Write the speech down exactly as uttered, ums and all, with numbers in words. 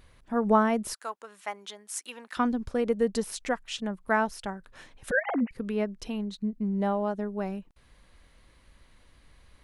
Her wide scope of vengeance even contemplated the destruction of Graustark if her end could be obtained no other way.